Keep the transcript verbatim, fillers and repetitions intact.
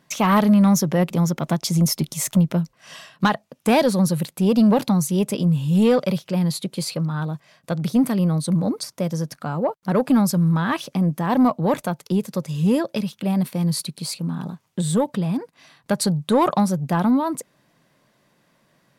scharen in onze buik die onze patatjes in stukjes knippen. Maar tijdens onze vertering wordt ons eten in heel erg kleine stukjes gemalen. Dat begint al in onze mond tijdens het kauwen, maar ook in onze maag en darmen wordt dat eten tot heel erg kleine fijne stukjes gemalen. Zo klein dat ze door onze darmwand